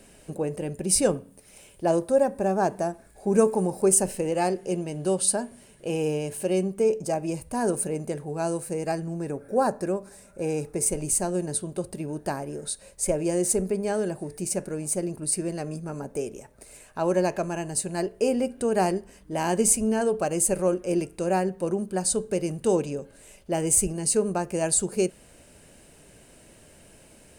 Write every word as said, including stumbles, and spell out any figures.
encuentra en prisión. La doctora Pravata juró como jueza federal en Mendoza, eh, frente, ya había estado frente al Juzgado Federal número cuatro, eh, especializado en asuntos tributarios. Se había desempeñado en la justicia provincial, inclusive en la misma materia. Ahora la Cámara Nacional Electoral la ha designado para ese rol electoral por un plazo perentorio. La designación va a quedar sujeta